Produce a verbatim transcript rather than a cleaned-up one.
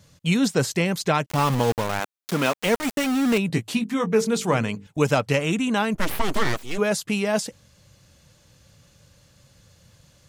Use the Stamps dot com mobile app to mail everything you need to keep your business running with up to eighty-nine percent off U S P S